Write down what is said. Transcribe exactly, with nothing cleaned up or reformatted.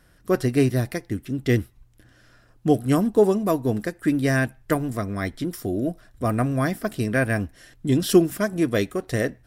có thể gây ra các triệu chứng trên. Một nhóm cố vấn bao gồm các chuyên gia trong và ngoài chính phủ vào năm ngoái phát hiện ra rằng những xung phát như vậy có thể